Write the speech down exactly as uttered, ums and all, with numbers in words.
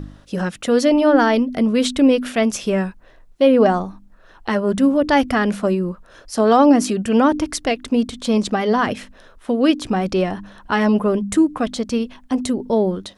You have chosen your line and wish to make friends here. Very well. I will do what I can for you, so long as you do not expect me to change my life, for which, my dear, I am grown too crotchety and too old.